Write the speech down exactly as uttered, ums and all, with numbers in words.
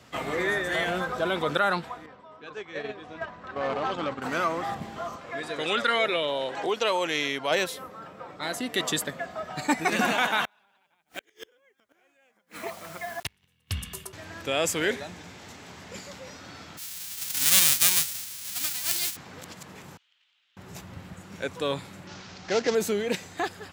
¿Ya lo encontraron? Fíjate que lo agarramos en la primera voz. ¿Con Ultra Ball o...? Ultra Ball y Bayes. Ah, sí, qué chiste. ¿Te vas a subir? Esto. Creo que me subiré.